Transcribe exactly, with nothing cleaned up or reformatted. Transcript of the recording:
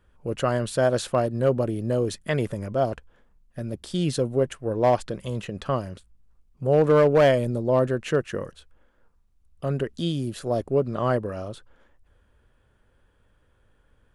which I am satisfied nobody knows anything about, and the keys of which were lost in ancient times, moulder away in the larger churchyards, under eaves like wooden eyebrows,